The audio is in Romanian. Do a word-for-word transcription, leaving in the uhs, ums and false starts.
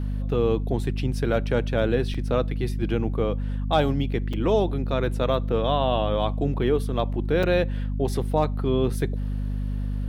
consecințele a ceea ce ai ales și îți arată chestii de genul că ai un mic epilog în care îți arată a, acum că eu sunt la putere o să fac uh, secu-